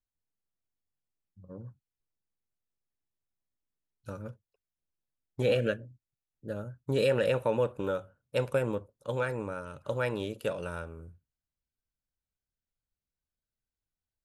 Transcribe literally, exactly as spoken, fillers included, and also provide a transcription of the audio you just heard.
Đó. Đó. Như em là đó, như em là em có một ờ, em quen một ông anh mà ông anh ấy kiểu là